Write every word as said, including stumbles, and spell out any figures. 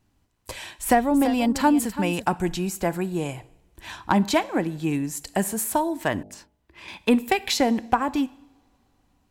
Several million tons of me are produced every year. I'm generally used as a solvent. In fiction, baddie